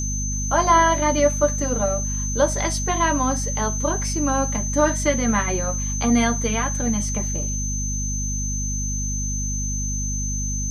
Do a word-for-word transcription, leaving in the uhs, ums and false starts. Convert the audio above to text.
Hola Radio Futuro, los esperamos el próximo catorce de mayo en el Teatro Nescafé.